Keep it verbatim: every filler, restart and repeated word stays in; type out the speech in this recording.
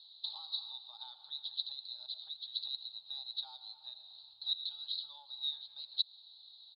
responsible for our preachers taking us preachers taking advantage of you. You've been good to us through all the years. Make us